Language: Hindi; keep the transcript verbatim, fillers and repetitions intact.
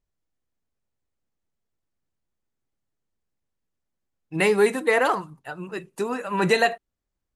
नहीं, वही तो कह रहा हूँ, तू मुझे लग